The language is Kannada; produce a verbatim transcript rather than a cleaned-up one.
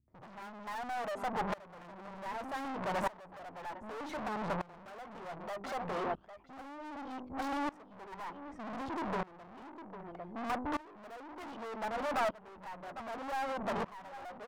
ಜ್ಞಾನ ರಸಗೊಬ್ಬರಗಳನ್ನು ರಾಸಾಯನಿಕ ರಸಗೊಬ್ಬರಗಳ ಪೋಷಕಾಂಶವನ್ನು ಬಳಕೆಯ ದಕ್ಷತೆ ಮತ್ತು ರೈತರಿಗೆ ಲಭ್ಯವಾಗಬೇಕಾದ ಪರ್ಯಾಯ ಪರಿಹಾರಗಳನ್ನು